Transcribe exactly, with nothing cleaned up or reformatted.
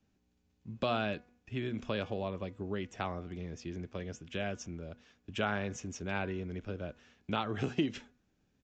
but he didn't play a whole lot of like great talent at the beginning of the season. They played against the Jets and the, the Giants, Cincinnati, and then he played that not really